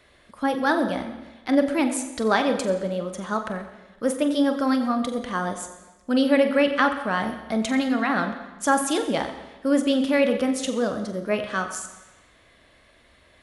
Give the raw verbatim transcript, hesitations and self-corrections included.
quite well again, and the prince, delighted to have been able to help her, was thinking of going home to the palace, when he heard a great outcry, and turning around, saw Celia, who was being carried against her will into the great house.